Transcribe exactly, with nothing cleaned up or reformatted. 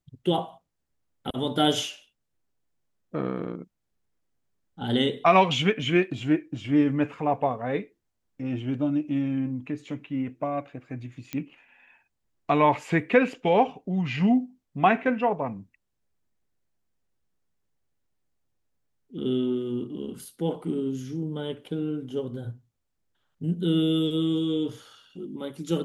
Toi, avantage. Euh, Allez, alors, je vais, je vais, je vais, je vais mettre l'appareil et je vais donner une question qui n'est pas très, très difficile. Alors, c'est quel sport où joue Michael Jordan? euh, sport que joue Michael Jordan. Euh, Michael